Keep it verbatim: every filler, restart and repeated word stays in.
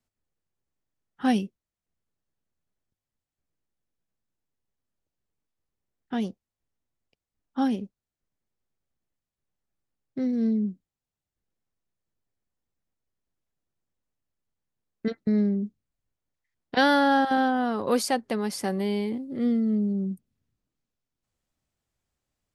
はい。はい。はい。うんうん。うんうん。ああ、おっしゃってましたね。うん。